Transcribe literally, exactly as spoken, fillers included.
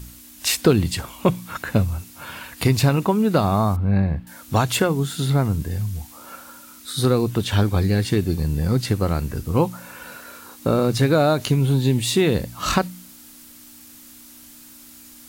치떨리죠. 그야말로. 괜찮을 겁니다. 네. 마취하고 수술하는데요. 뭐. 수술하고 또 잘 관리하셔야 되겠네요. 재발 안 되도록. 어, 제가 김순심 씨 핫